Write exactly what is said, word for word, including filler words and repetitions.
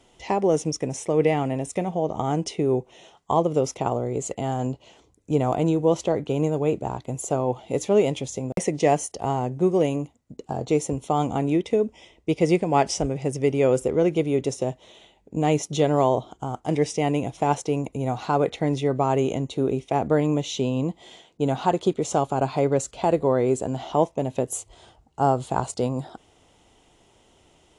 metabolism is going to slow down, and it's going to hold on to all of those calories, and you know, and you will start gaining the weight back. And so it's really interesting. I suggest uh, Googling uh, Jason Fung on YouTube, because you can watch some of his videos that really give you just a nice general uh, understanding of fasting, you know, how it turns your body into a fat burning machine, you know, how to keep yourself out of high risk categories, and the health benefits of fasting.